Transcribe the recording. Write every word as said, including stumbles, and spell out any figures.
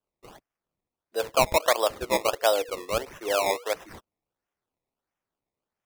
Destaca per la seva marcada tendència al classicisme.